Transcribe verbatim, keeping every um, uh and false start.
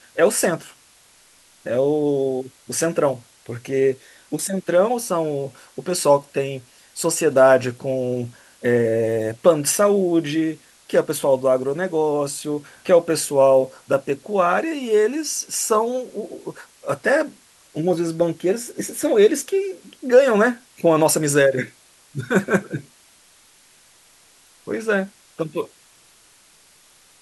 É o centro, é o, o centrão, porque o centrão são o pessoal que tem sociedade com é, plano de saúde, que é o pessoal do agronegócio, que é o pessoal da pecuária, e eles são o- até algumas vezes banqueiros, esses são eles que ganham, né? Com a nossa miséria. Pois é. Então, pô,